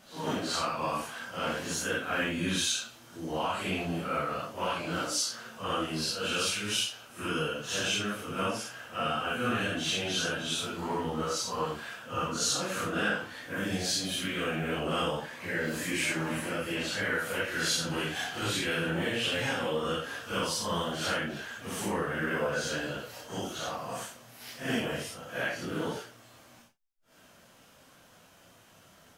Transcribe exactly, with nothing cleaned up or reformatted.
One top off uh, is that I use locking, uh, locking nuts on these adjusters for the tensioner for the belt. Uh, I've gone ahead and changed that and just put normal nuts on. Um, aside from that, everything seems to be going real well. Here in the future, we've got the entire effector assembly put together, and we actually had all of the belts on and tightened before I realized I had to pull the top off. Anyway, back to the build.